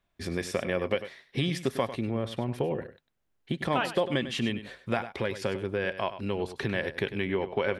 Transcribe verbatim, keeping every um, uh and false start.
and this, that, and the other, but he's the fucking worst one for it. He can't stop mentioning that place over there, up north, Connecticut, New York, whatever.